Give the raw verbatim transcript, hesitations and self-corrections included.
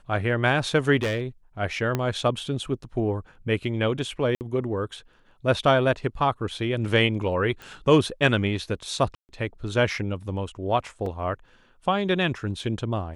I hear Mass every day. I share my substance with the poor, making no display of good works, lest I let hypocrisy and vainglory, those enemies that subtly take possession of the most watchful heart, find an entrance into mine.